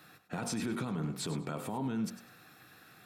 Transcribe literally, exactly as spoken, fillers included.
Herzlich willkommen zum Performance